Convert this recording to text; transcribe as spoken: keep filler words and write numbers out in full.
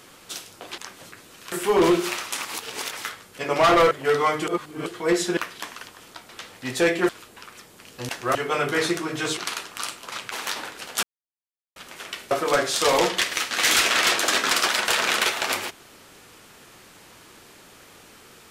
Food in the marlar, you're going to place it in. You take your and you're going to basically just wrap it like so.